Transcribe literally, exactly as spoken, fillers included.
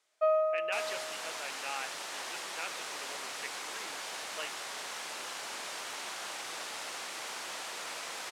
And not just because I'm not, this is not just the one with six three, like,